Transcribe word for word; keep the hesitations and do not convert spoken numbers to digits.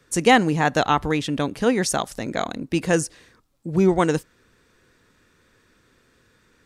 It's again, we had the Operation Don't Kill Yourself thing going because we were one of the